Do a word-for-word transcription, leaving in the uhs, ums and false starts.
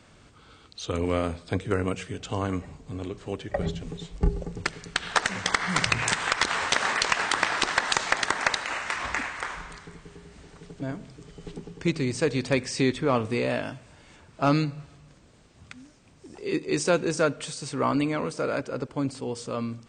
So uh, thank you very much for your time, and I look forward to your questions. Now, Peter, you said you take C O two out of the air. Um, is that is that just a surrounding error? Is that at, at the point source um,